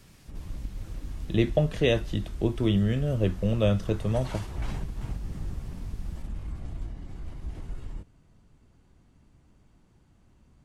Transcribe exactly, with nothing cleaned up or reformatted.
Les pancréatites auto-immunes répondent à un traitement par